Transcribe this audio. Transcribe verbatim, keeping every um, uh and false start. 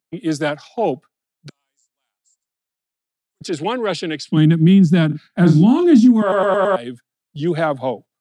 is that hope dies last. Which, as one Russian explained, it means that as long as you are alive, you have hope.